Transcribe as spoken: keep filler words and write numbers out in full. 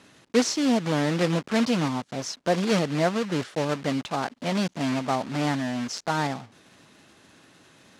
This he had learned in the printing office, but he had never before been taught anything about manner and style.